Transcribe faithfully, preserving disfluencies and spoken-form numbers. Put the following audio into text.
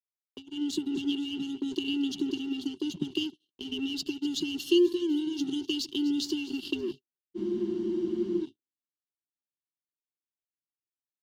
Su compañero Álvaro Coutinho nos contará más datos porque, además, Carlos, hay cinco nuevos brotes en nuestra región.